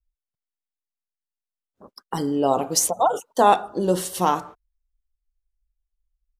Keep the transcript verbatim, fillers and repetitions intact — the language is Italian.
Allora, questa volta l'ho fatto